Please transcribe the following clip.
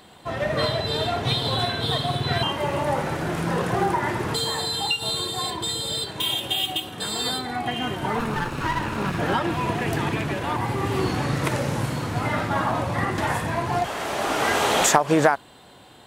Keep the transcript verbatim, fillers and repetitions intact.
Sau khi giặt